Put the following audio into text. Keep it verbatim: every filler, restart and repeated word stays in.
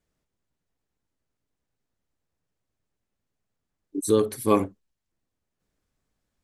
بالظبط، فاهم.